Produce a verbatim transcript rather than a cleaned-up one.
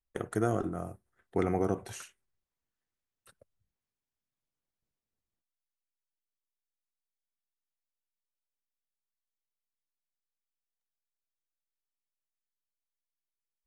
او كده، ولا ولا ما جربتش؟